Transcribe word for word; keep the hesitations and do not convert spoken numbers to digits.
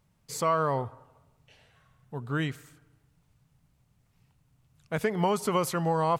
sorrow, or grief. I think most of us are more often